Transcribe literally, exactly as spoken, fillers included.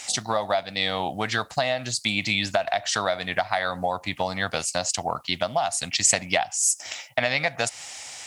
to grow revenue, would your plan just be to use that extra revenue to hire more people in your business to work even less? And she said, yes. And I think at this